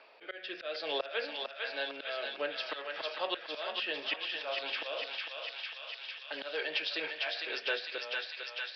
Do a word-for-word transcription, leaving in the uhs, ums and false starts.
two thousand eleven, and then uh, went for a public launch in June twenty twelve. Another interesting fact is that uh,